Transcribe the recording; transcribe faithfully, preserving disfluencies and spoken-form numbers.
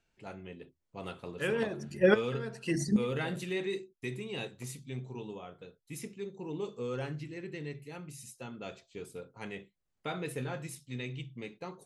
denmeli bana kalırsa. Bak, Evet, evet, öğ- evet, kesinlikle. öğrencileri dedin ya, disiplin kurulu vardı. Disiplin kurulu öğrencileri denetleyen bir sistemdi açıkçası. Hani ben mesela disipline gitmekten